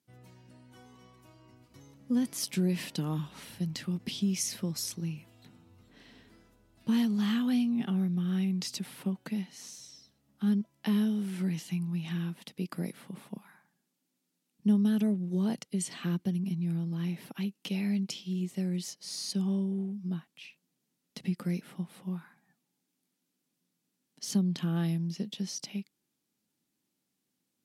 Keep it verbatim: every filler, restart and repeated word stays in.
Let's drift off into a peaceful sleep by allowing our mind to focus on everything we have to be grateful for. No matter what is happening in your life, I guarantee there's so much to be grateful for. Sometimes it just takes